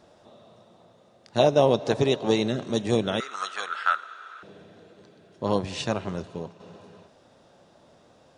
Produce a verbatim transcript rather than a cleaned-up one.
هذا هو التفريق بين مجهول العين ومجهول الحال، وهو في الشرح مذكور.